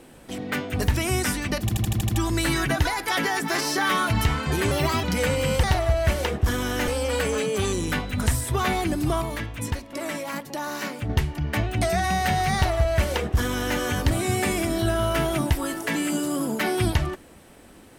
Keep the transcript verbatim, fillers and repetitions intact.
The things you that do me, you the make I just the shout. Here I did. Aye. Cause one the more to the day I die. Hey, I'm in love with you.